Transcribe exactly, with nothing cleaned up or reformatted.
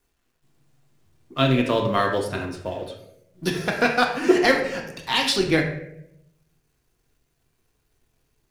I think it's all the Marvel stands' fault. Every, actually, Gar